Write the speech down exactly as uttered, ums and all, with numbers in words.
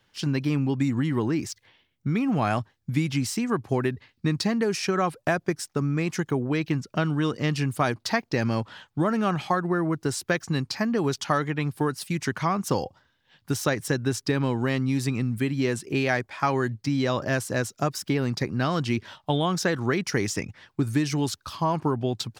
the game will be re-released. Meanwhile, V G C reported Nintendo showed off Epic's The Matrix Awakens Unreal Engine five tech demo running on hardware with the specs Nintendo was targeting for its future console. The site said this demo ran using NVIDIA's A I-powered D L S S upscaling technology alongside ray tracing, with visuals comparable to